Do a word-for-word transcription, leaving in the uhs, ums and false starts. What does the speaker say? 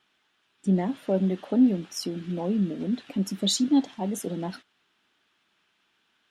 Die nachfolgende Konjunktion Neumond kann zu verschiedener Tages- oder Nacht